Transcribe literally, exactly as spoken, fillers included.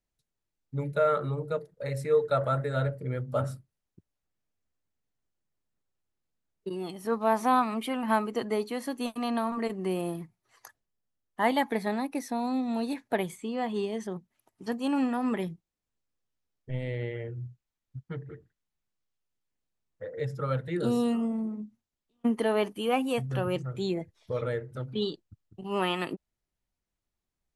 Nunca, nunca he sido capaz de dar el primer paso. Y eso pasa mucho en los ámbitos, de hecho eso tiene nombre de, ay, las personas que son muy expresivas y eso, eso tiene un nombre. Eh, extrovertidos. In- Introvertidas y extrovertidas. Correcto. Sí, bueno,